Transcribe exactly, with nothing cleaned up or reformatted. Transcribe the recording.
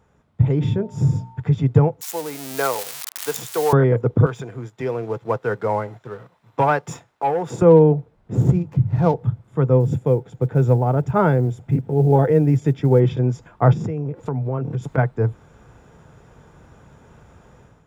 patience because you don't fully know the story of the person who's dealing with what they're going through. But also seek help for those folks, because a lot of times people who are in these situations are seeing it from one perspective.